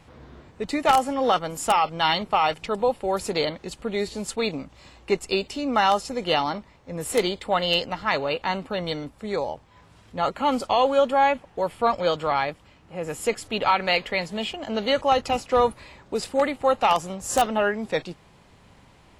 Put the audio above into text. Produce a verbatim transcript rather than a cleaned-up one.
The two thousand eleven Saab nine five Turbo four sedan is produced in Sweden, gets eighteen miles to the gallon in the city, twenty-eight in the highway, and premium fuel. Now it comes all-wheel drive or front-wheel drive. It has a six-speed automatic transmission, and the vehicle I test drove was forty-four thousand seven hundred fifty